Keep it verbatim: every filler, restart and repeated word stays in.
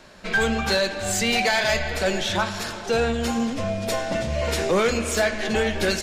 Bunte Zigarettenschachteln und zerknülltes